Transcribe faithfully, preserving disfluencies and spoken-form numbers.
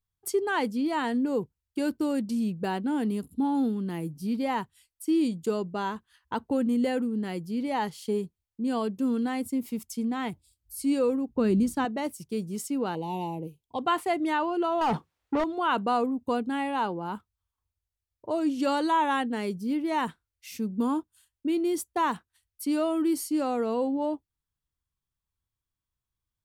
tí Nàìjíríà ń lò kí ó tó di ìgbà náà ni pọ́ùn Nàìjíríà tí ìjọba akónilẹ́rú Nàìjíríà ṣe ní ọdún nineteen fifty-nine tí orúkọ Elizabeth kejì sì wà lára rẹ̀. Ọbáfẹ́mi Awólọ́wọ̀ ló mú àbá orúkọ náírà wá. Ó yọ lára Nàìjíríà, ṣùgbọ́n mínísítà tí ó ń rí sí ọ̀rọ̀ owó